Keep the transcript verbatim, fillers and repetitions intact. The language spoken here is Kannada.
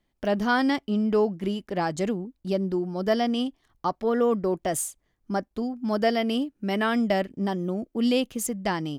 ಪ್ರಧಾನ ಇಂಡೋ-ಗ್ರೀಕ್ ರಾಜರು ಎಂದು ಮೊದಲನೇ ಅಪೊಲೊಡೊಟಸ್ ಮತ್ತು ಮೊದಲನೇ ಮೆನಾಂಡರ್ ನನ್ನು ಉಲ್ಲೇಖಿಸಿದ್ದಾನೆ.